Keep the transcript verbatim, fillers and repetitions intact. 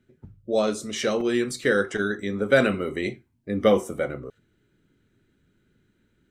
was Michelle Williams' character in the Venom movie, in both the Venom movies.